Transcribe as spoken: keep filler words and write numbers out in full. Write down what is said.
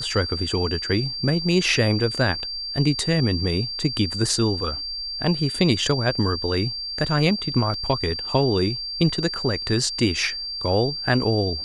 The stroke of his auditory made me ashamed of that, and determined me to give the silver. And he finished so admirably that I emptied my pocket wholly into the collector's dish, gold and all.